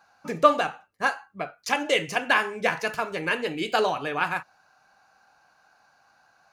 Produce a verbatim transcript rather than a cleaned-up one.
ถึงต้องแบบฮะแบบฉันเด่นฉันดังอยากจะทำอย่างนั้นอย่างนี้ตลอดเลยวะฮะ